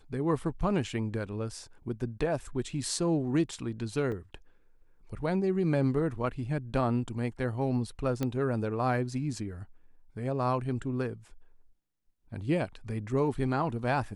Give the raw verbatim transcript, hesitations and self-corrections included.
They were for punishing Daedalus with the death which he so richly deserved. But when they remembered what he had done to make their homes pleasanter and their lives easier, they allowed him to live. And yet they drove him out of Athens.